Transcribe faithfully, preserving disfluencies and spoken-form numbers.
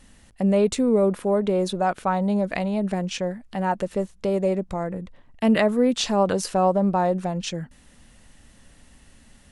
And they two rode four days without finding of any adventure, and at the fifth day they departed, and every each held as fell them by adventure.